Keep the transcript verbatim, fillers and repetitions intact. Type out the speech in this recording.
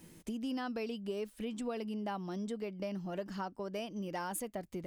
ಪ್ರತಿದಿನ ಬೆಳಿಗ್ಗೆ ಫ್ರಿಡ್ಜ್ ಒಳಗಿಂದ ಮಂಜುಗೆಡ್ಡೆನ್ ಹೊರಗ್ ಹಾಕೋದೇ ನಿರಾಸೆ ತರ್ತಿದೆ.